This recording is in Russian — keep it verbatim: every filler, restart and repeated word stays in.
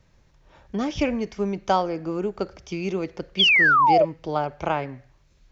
нахер мне твой металл я говорю как активировать подписку сберпрайм